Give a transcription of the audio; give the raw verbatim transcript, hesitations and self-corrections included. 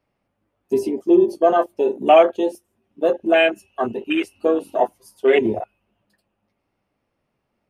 This includes one of the largest wetlands on the east coast of Australia.